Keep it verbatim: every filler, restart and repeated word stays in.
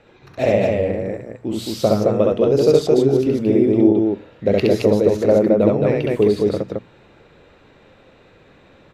É, o samba, todas essas coisas que veio do, da questão da escravidão, né, que foi